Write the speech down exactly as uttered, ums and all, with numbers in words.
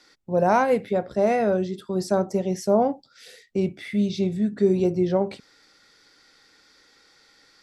Voilà, et puis après, euh, j'ai trouvé ça intéressant. Et puis j'ai vu qu'il y a des gens qui